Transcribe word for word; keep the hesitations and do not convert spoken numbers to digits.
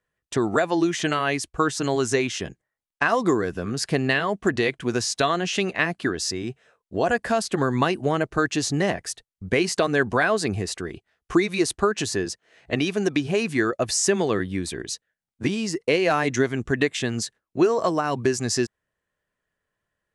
to revolutionize personalization. Algorithms can now predict with astonishing accuracy what a customer might want to purchase next, based on their browsing history, previous purchases, and even the behavior of similar users. These A I-driven predictions will allow businesses